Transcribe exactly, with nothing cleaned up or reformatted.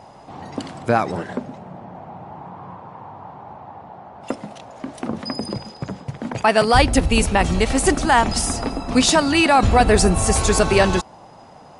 That one. By the light of these magnificent lamps, we shall lead our brothers and sisters of the under-